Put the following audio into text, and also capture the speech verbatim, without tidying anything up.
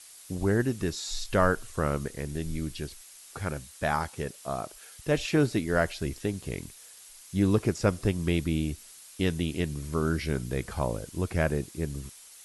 where did this start from? And then you just kind of back it up. That shows that you're actually thinking. You look at something maybe in the inversion, they call it. Look at it in